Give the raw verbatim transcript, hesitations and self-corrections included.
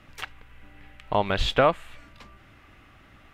all my stuff.